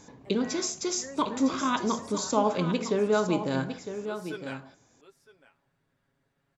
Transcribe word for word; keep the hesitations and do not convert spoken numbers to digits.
you know, just just not too hard, not too soft, and mix very well with the mix very well with the